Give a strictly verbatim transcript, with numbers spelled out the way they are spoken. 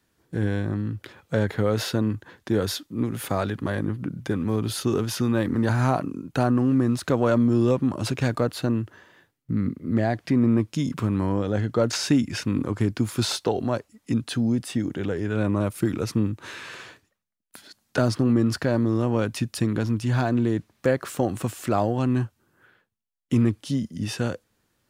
Øhm, og jeg kan også sådan, det er også, nu er det farligt, Marianne, den måde, du sidder ved siden af, men jeg har, der er nogle mennesker, hvor jeg møder dem, og så kan jeg godt sådan mærke din energi på en måde, eller jeg kan godt se sådan, okay, du forstår mig intuitivt, eller et eller andet, jeg føler sådan, der er sådan nogle mennesker, jeg møder, hvor jeg tit tænker sådan, de har en lidt back form for flagrende energi i sig,